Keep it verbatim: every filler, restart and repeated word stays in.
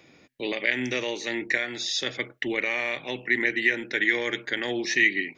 La venda dels encants s'efectuarà el primer dia anterior que no ho sigui.